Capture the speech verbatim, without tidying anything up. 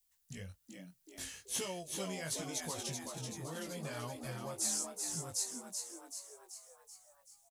Yeah, yeah, yeah. So, so let me ask you this question: where are they now, and what's what's